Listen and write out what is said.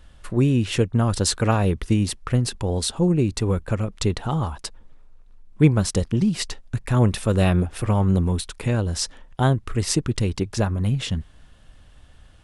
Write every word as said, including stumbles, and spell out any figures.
We should not ascribe these principles wholly to a corrupted heart. We must at least account for them from the most careless and precipitate examination.